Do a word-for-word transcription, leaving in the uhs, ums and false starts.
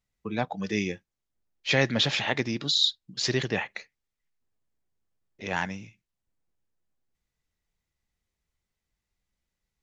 كلها كوميديه. شاهد ما شافش حاجه دي، بص صريخ ضحك يعني.